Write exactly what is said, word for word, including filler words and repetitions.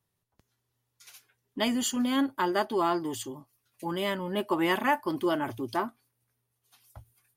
Nahi duzunean aldatu ahal duzu, unean uneko beharrak kontuan hartuta.